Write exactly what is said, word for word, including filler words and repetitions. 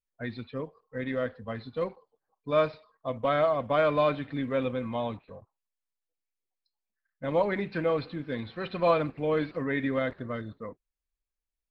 isotope, radioactive isotope, plus a, bio, a biologically relevant molecule. And what we need to know is two things. First of all, it employs a radioactive isotope.